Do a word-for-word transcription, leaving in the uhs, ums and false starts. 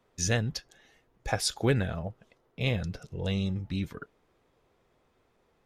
Zent, Pasquinel and Lame Beaver.